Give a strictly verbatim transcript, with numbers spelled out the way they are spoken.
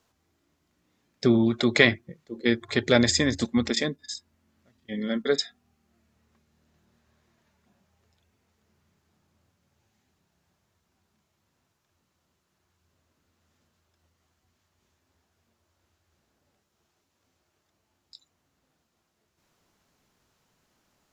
¿Tú, tú qué? ¿Tú qué, qué planes tienes? ¿Tú cómo te sientes aquí en la empresa?